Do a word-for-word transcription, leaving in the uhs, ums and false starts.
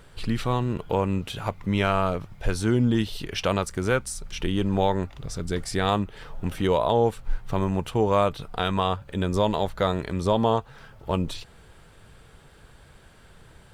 liefern und habe mir persönlich Standards gesetzt, stehe jeden Morgen, das seit sechs Jahren, um vier Uhr auf, fahre mit dem Motorrad einmal in den Sonnenaufgang im Sommer und